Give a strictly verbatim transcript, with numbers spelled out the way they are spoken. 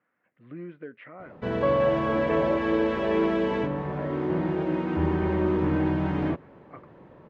lose their child.